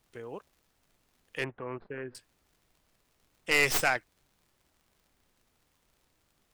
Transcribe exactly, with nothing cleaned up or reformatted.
peor. Entonces, exacto.